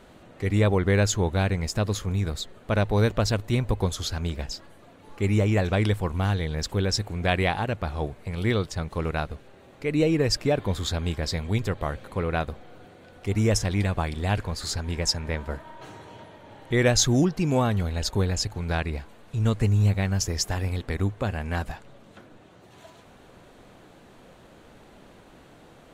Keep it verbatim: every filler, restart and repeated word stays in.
Quería volver a su hogar en Estados Unidos para poder pasar tiempo con sus amigas. Quería ir al baile formal en la escuela secundaria Arapahoe en Littleton, Colorado. Quería ir a esquiar con sus amigas en Winter Park, Colorado. Quería salir a bailar con sus amigas en Denver. Era su último año en la escuela secundaria y no tenía ganas de estar en el Perú para nada.